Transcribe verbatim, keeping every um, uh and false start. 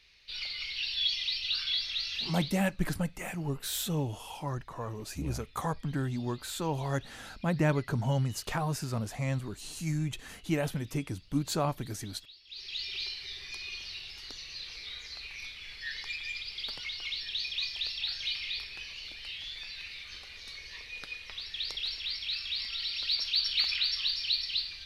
My dad, because my dad worked so hard, Carlos. He yeah. was a carpenter. He worked so hard. My dad would come home. His calluses on his hands were huge. He'd ask me to take his boots off because he was...